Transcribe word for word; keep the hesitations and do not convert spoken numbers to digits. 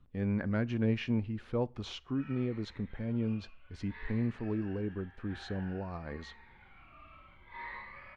In imagination, he felt the scrutiny of his companions as he painfully labored through some lies.